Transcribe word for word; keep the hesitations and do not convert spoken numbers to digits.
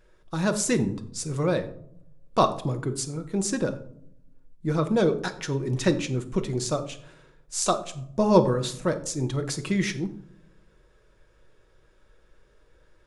I have sinned, c'est vrai. But, my good sir, consider. You have no actual intention of putting such, such barbarous threats into execution.